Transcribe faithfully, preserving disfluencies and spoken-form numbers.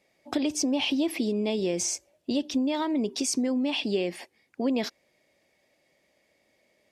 Muqel-itt Miḥyaf, yenna-as: Yak nniɣ-am nekk isem-iw Miḥyaf, win ix